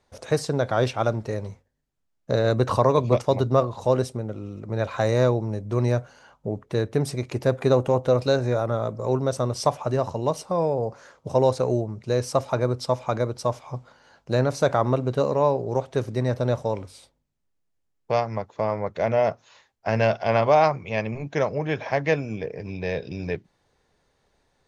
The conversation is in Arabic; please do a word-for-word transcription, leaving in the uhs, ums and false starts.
تحس انك عايش عالم تاني. آه، بتخرجك، بتفضي فاهمك. دماغك خالص من ال... من الحياة ومن الدنيا. وبتمسك الكتاب كده وتقعد تقرا، تلاقي انا بقول مثلا الصفحة دي هخلصها و- وخلاص اقوم، تلاقي الصفحة جابت صفحة جابت صفحة، تلاقي نفسك عمال بتقرا ورحت في دنيا تانية خالص. فاهمك فاهمك انا انا انا بقى يعني ممكن اقول الحاجه اللي, اللي